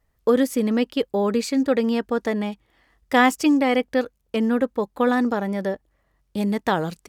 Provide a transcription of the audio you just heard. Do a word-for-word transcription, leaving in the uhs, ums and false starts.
ഒരു സിനിമയ്ക്ക് ഓഡിഷൻ തുടങ്ങിയപ്പോ തന്നെ കാസ്റ്റിംഗ് ഡയറക്ടർ എന്നോട് പൊക്കോളാൻ പറഞ്ഞത് എന്നെ തളർത്തി.